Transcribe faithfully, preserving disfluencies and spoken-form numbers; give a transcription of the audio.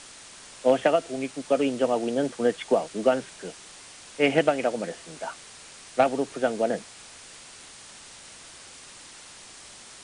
러시아가 독립국가로 인정하고 있는 도네츠크와 루간스크에 해당이라고 말했습니다. 라브로프 장관은